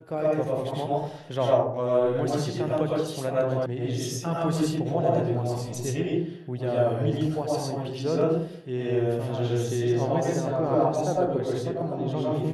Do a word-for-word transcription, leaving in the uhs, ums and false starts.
Avec toi, franchement, genre, euh, moi aussi j'ai plein de potes qui sont là-dedans, mais c'est impossible pour moi d'être dans une série où il y a mille trois cents épisodes, et enfin, je, je, en vrai c'est un peu impensable, quoi. Je sais pas comment les gens